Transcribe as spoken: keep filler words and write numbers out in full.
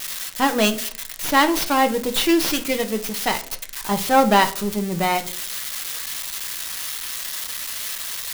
At length, satisfied with the true secret of its effect, I fell back within the bed.